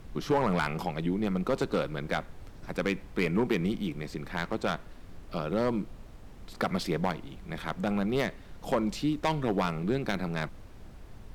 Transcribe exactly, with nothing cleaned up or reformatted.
ช่วงหลังๆของอายุเนี่ยมันก็จะเกิดเหมือนกับอาจจะไปเปลี่ยนนู่นเปลี่ยนนี้อีกในสินค้าก็จะ เอ่อ เริ่มกลับมาเสียบ่อยอีกนะครับดังนั้นเนี่ยคนที่ต้องระวังเรื่องการทำงาน